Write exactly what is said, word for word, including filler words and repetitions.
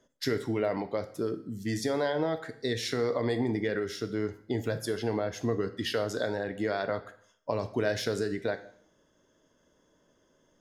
csőd hullámokat vizionálnak, és a még mindig erősödő inflációs nyomás mögött is az energiaárak alakulása az egyik leg